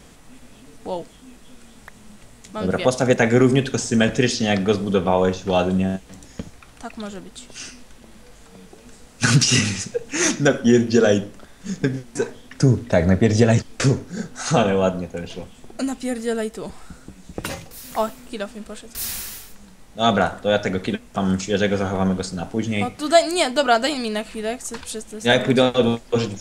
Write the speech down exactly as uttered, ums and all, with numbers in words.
Wow. Mam Dobra, dwie. Postaw je tak równiutko, symetrycznie, jak go zbudowałeś, ładnie. Tak może być. Napierdzielaj. Tu, tak, napierdzielaj tu. Ale ładnie to wyszło. Napierdzielaj tu. O, kilof mi poszedł. Dobra, to ja tego kilofa mam świeżego, zachowamy go sobie na później. O, tutaj, nie, dobra, daj mi na chwilę, chcę przetestować. Ja pójdę odłożyć